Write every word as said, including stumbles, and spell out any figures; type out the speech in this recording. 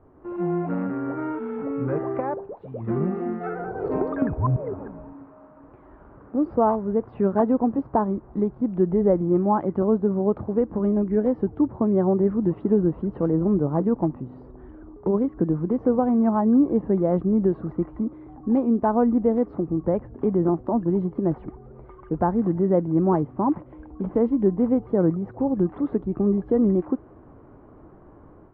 Me captive. Bonsoir, vous êtes sur Radio Campus Paris. L'équipe de Déshabillez moi est heureuse de vous retrouver pour inaugurer ce tout premier rendez-vous de philosophie sur les ondes de Radio Campus. Au risque de vous décevoir, il n'y aura ni effeuillage ni dessous sexy, mais une parole libérée de son contexte et des instances de légitimation. Le pari de Déshabillez moi est simple, il s'agit de dévêtir le discours de tout ce qui conditionne une écoute